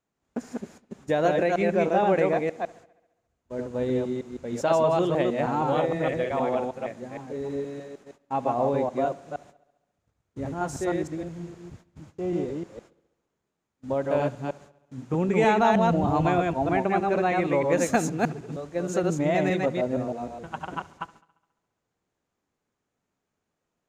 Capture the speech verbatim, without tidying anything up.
ज्यादा ट्रैकिंग करना पड़ेगा बट भाई पैसा वसूल है आप आओ एक बार यहाँ से बट ढूंढ के आना मत हमें कमेंट मत करना कि लोकेशन लोकेशन मैं नहीं बता